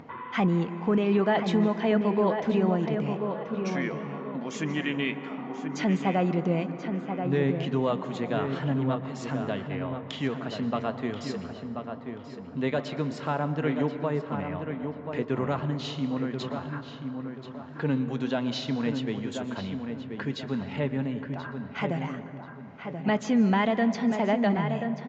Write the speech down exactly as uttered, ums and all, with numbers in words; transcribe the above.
하니 고넬료가 주목하여 보고 두려워 이르되 주여 무슨 일이니까? 천사가 이르되 내 기도와 구제가 하나님 앞에 상달되어 기억하신 바가 되었으니 내가 지금 사람들을 요바에 보내어 베드로라 하는 시몬을 청하라. 그는 무두장이 시몬의 집에 유숙하니 그 집은 해변에 있다 하더라. 마침 말하던 천사가 떠나니